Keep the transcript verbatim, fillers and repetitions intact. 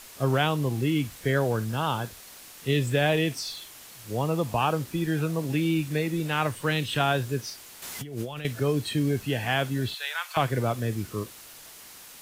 around the league, fair or not, is that it's one of the bottom feeders in the league, maybe not a franchise that's you want to go to if you have your say. And I'm talking about maybe for